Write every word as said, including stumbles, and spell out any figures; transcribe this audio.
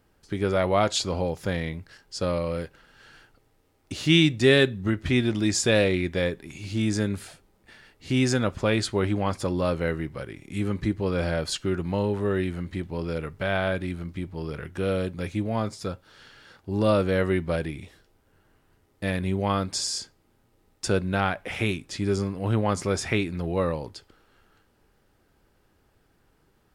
because I watched the whole thing. So he did repeatedly say that he's in he's in a place where he wants to love everybody, even people that have screwed him over, even people that are bad, even people that are good. Like, he wants to love everybody, and he wants to not hate. He doesn't. He wants less hate in the world.